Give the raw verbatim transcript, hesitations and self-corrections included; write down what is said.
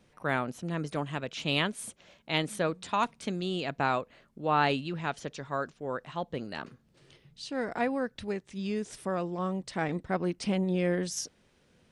background sometimes don't have a chance. And so talk to me about why you have such a heart for helping them. Sure. I worked with youth for a long time, probably ten years